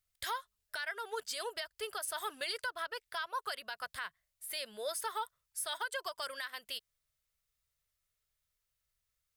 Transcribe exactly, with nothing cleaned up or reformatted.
ଠ କାରଣ ମୁଁ ଯେଉଁ ବ୍ୟକ୍ତିଙ୍କ ସହ ମିଳିତ ଭାବେ କାମ କରିବା କଥା, ସେ ମୋ ସହ ସହଯୋଗ କରୁନାହାନ୍ତି।